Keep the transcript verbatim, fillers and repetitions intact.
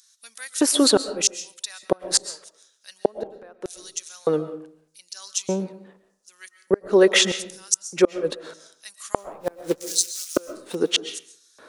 When breakfast was over, she walked out by herself and wandered about the village of Allenham, indulging the re recollection of past enjoyment and crying over the presence of birds for the church.